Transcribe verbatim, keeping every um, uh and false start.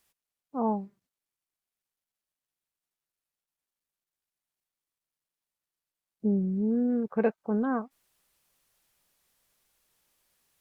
어. 음, 그랬구나.